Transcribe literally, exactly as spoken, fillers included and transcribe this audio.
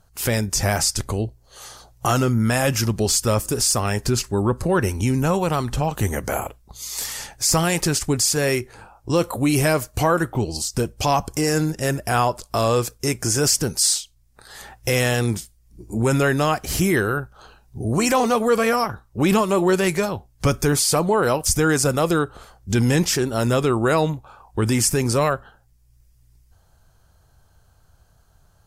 fantastical, unimaginable stuff that scientists were reporting. You know what I'm talking about. Scientists would say, look, we have particles that pop in and out of existence. And when they're not here, we don't know where they are. We don't know where they go. But there's somewhere else. There is another dimension, another realm where these things are.